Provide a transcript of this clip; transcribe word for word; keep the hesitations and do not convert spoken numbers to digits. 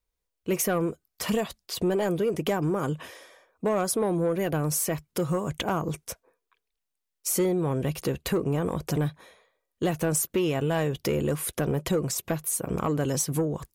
Liksom trött men ändå inte gammal. Bara som om hon redan sett och hört allt. Simon räckte ut tungan åt henne. Lät den spela ute i luften med tungspetsen alldeles våt.